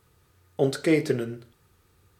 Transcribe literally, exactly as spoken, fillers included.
ontketenen